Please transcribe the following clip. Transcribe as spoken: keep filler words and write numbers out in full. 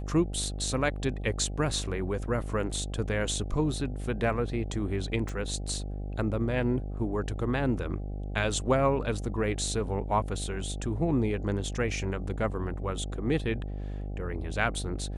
troops selected expressly with reference to their supposed fidelity to his interests and the men who were to command them, as well as the great civil officers to whom the administration of the government was committed during his absence,